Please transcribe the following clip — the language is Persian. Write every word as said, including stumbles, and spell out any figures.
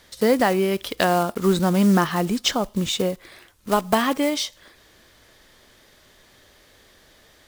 در یک روزنامه محلی چاپ میشه و بعدش